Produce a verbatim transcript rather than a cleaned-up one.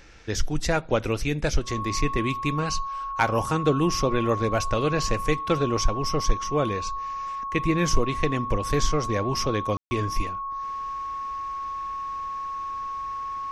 escucha a cuatrocientas ochenta y siete víctimas, arrojando luz sobre los devastadores efectos de los abusos sexuales, que tienen su origen en procesos de abuso de conciencia.